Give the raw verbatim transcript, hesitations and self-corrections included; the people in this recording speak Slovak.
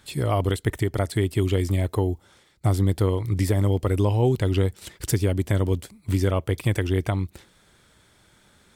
alebo respektíve pracujete už aj s nejakou, nazvime to, dizajnovou predlohou, takže chcete, aby ten robot vyzeral pekne, takže je tam